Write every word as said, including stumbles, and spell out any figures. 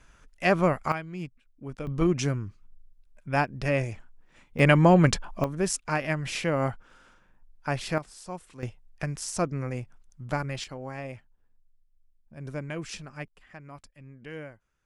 ever I meet with a boojum that day, in a moment of this I am sure, I shall softly and suddenly vanish away, and the notion I cannot endure.